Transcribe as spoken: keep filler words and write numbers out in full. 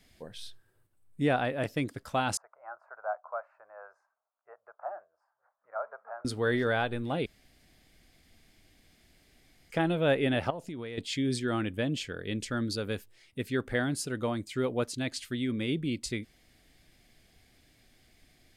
course? Yeah, I, I think the classic answer to that question is it depends. You know, it depends where you're at in life. Kind of a, in a healthy way, a choose your own adventure in terms of if, if your parents that are going through it, what's next for you may be to